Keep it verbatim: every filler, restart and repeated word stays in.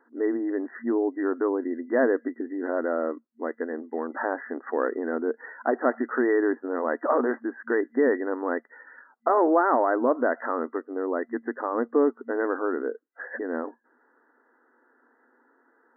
maybe even fueled your ability to get it because you had a like an inborn passion for it. You know, that I talk to creators and they're like, oh, there's this great gig, and I'm like, oh wow, I love that comic book, and they're like, it's a comic book? I never heard of it. You know.